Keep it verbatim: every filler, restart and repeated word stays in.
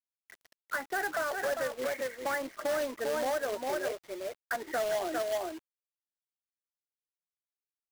I thought about whether we should find coins and models in it, and so on. So on.